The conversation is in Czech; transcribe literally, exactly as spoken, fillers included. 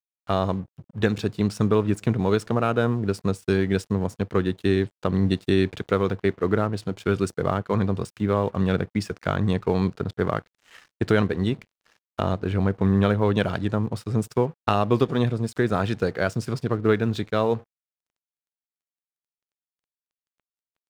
A den předtím jsem byl v dětském domově s kamarádem, kde jsme si, kde jsme vlastně pro děti, tamní děti připravili takový program, že jsme přivezli zpěváka, on je tam zaspíval a měli takový setkání, jako ten zpěvák. Je to Jan Bendík. A takže ho mají po mně měli ho hodně rádi tam osazenstvo. A byl to pro ně hrozně skvělý zážitek. A já jsem si vlastně pak druhý den říkal,